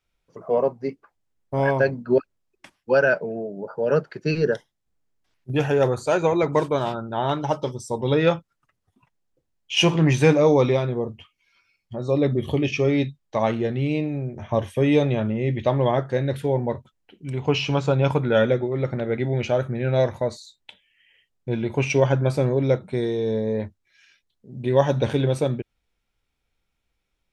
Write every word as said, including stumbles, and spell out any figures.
في الحوارات دي، اه محتاج وقت، ورق وحوارات كتيرة. دي حقيقة، بس عايز اقول لك برضه انا عن- أنا عندي حتى في الصيدلية الشغل مش زي الاول يعني برضه. عايز اقول لك بيدخل لي شوية عيانين حرفيا، يعني ايه، بيتعاملوا معاك كأنك سوبر ماركت. اللي يخش مثلا ياخد العلاج ويقول لك انا بجيبه مش عارف منين ارخص. اللي يخش واحد مثلا يقول لك إيه، جه واحد داخل لي مثلا